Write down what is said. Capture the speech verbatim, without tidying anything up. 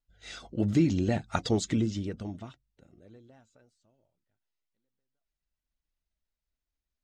och ville att hon skulle ge dem vatten eller läsa en saga.